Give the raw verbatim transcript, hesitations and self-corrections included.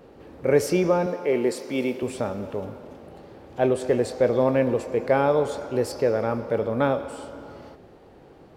Reciban el Espíritu Santo. A los que les perdonen los pecados, les quedarán perdonados.